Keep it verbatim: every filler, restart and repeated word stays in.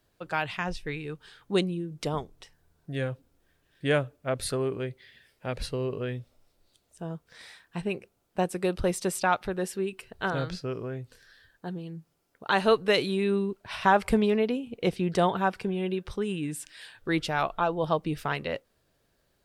what God has for you when you don't. Yeah. Yeah, absolutely. Absolutely. So I think that's a good place to stop for this week. Um, absolutely. I mean, I hope that you have community. If you don't have community, please reach out. I will help you find it.